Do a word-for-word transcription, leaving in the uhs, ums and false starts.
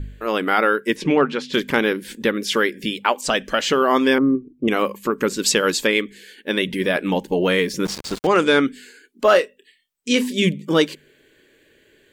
really matter. It's more just to kind of demonstrate the outside pressure on them, you know, for because of Sarah's fame, and they do that in multiple ways, and this is one of them. But if you like,